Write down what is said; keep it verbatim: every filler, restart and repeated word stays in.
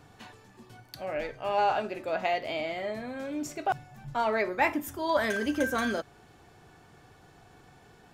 Alright, uh, I'm gonna go ahead and skip up. Alright, we're back at school, and Marika's on the